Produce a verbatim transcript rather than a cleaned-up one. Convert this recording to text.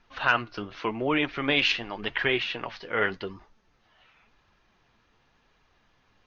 Hampton for more information on the creation of the earldom.